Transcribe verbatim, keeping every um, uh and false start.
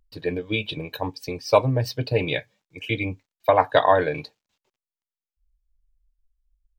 in the region encompassing southern Mesopotamia, including Failaka Island.